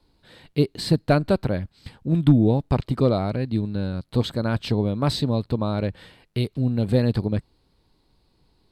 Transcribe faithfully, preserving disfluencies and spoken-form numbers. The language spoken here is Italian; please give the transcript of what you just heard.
e settantatré, un duo particolare di un toscanaccio come Massimo Altomare e un veneto come